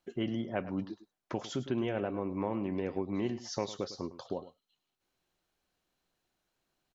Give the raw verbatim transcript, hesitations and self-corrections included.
Elie Aboud, pour soutenir l'amendement numéro mille cent soixante-trois.